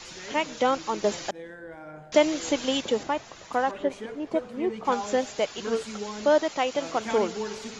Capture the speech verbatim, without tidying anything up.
crack down on this ostensibly to fight corruption, admitted new concerns that it will further tighten control.